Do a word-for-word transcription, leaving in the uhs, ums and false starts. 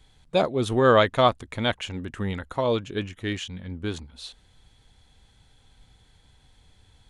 That was where I caught the connection between a college education and business.